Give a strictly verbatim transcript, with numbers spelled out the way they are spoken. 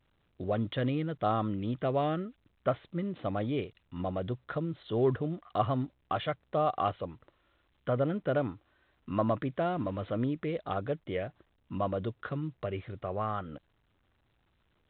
वञ्चनेन तां नीतवान् तस्मिन् समये मम दुःखं सोढुम् अहम् अशक्ता आसम् तदनन्तरं मम पिता मम समीपे आगत्य मम दुःखं परिहृतवान्।